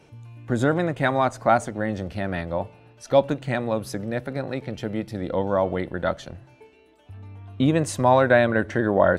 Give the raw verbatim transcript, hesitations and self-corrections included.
Preserving the Camelot's classic range and cam angle, sculpted cam lobes significantly contribute to the overall weight reduction. Even smaller diameter trigger wires